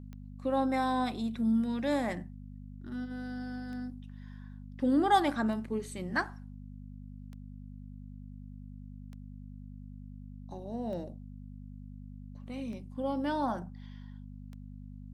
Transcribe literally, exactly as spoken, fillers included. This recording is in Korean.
그러면 이 동물은, 음, 동물원에 가면 볼 수 있나? 어, 그래. 그러면